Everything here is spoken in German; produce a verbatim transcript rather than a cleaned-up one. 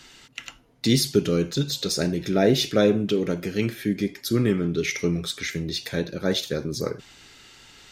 Dies bedeutet, dass eine gleichbleibende oder geringfügig zunehmende Strömungsgeschwindigkeit erreicht werden soll.